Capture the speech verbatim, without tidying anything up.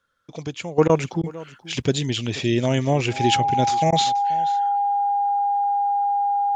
compétition roller du coup, je l'ai pas dit mais j'en ai fait énormément, j'ai fait des championnats de France.